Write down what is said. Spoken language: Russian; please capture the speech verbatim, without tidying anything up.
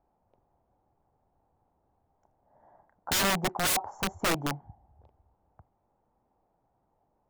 камеди клаб соседи